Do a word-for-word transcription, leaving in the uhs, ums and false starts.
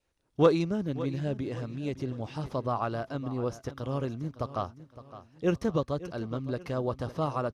وإيمانا منها بأهمية المحافظة على أمن واستقرار المنطقة، ارتبطت المملكة وتفاعلت